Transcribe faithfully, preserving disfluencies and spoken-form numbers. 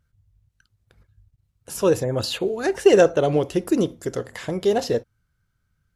そうですね。まあ、小学生だったらもうテクニックとか関係なしで